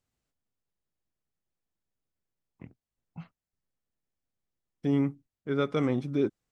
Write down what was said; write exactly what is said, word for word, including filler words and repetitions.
Sim, exatamente.